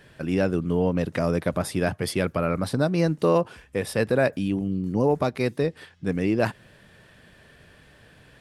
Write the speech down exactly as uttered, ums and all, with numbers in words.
salida de un nuevo mercado de capacidad especial para el almacenamiento, etcétera, y un nuevo paquete de medidas